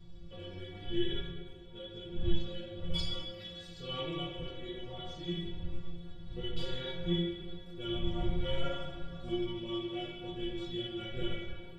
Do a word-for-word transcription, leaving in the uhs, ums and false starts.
Selalu berinovasi, berkreatif dalam rangka mengembangkan potensi yang ada.